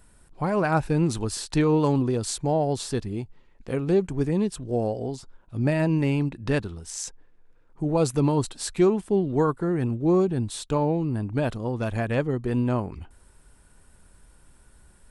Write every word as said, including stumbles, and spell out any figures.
While Athens was still only a small city, there lived within its walls a man named Daedalus, who was the most skillful worker in wood and stone and metal that had ever been known.